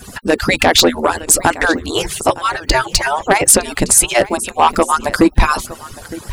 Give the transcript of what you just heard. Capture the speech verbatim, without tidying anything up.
the creek actually runs underneath a lot of downtown, right? So you can see it when you walk along the creek path.